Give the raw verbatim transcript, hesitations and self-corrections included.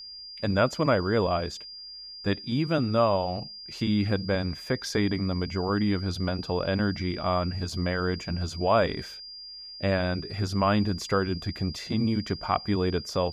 And that's when I realized that even though he had been fixating the majority of his mental energy on his marriage and his wife, and his mind had started to continue to populate itself